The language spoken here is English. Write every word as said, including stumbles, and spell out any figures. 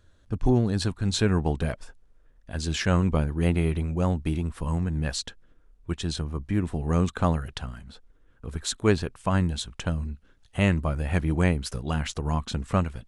The pool is of considerable depth, as is shown by the radiating well-beating foam and mist, which is of a beautiful rose color at times, of exquisite fineness of tone, and by the heavy waves that lash the rocks in front of it.